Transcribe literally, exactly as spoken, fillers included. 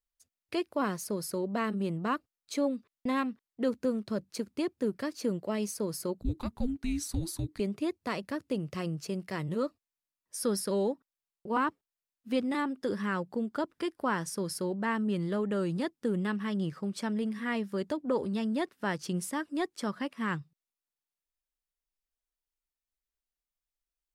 Kết quả xổ số ba miền Bắc, Trung, Nam được tường thuật trực tiếp từ các trường quay xổ số của các công ty xổ số kiến thiết tại các tỉnh thành trên cả nước. Xổ số W A P Việt Nam tự hào cung cấp kết quả xổ số ba miền lâu đời nhất từ năm hai nghìn không trăm lẻ hai với tốc độ nhanh nhất và chính xác nhất cho khách hàng.